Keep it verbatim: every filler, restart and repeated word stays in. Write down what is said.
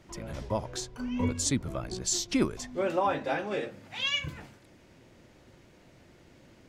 in her box, but Supervisor Stewart... You weren't lying, Dan, were you?